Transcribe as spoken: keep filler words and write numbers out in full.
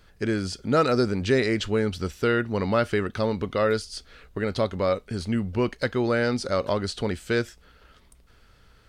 It is none other than J H. Williams the third, one of my favorite comic book artists. We're going to talk about his new book, Echolands, out August twenty-fifth.